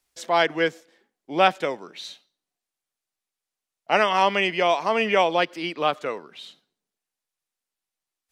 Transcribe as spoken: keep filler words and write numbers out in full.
satisfied with leftovers. I don't know how many of y'all, how many of y'all like to eat leftovers?